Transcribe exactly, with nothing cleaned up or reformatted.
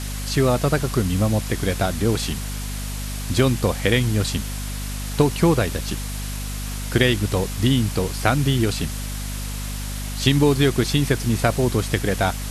父は温かく見守ってくれた両親、ジョンとヘレン・ヨシンと兄弟たち、クレイグとディーンとサンディ・ヨシン、辛抱強く親切にサポートしてくれた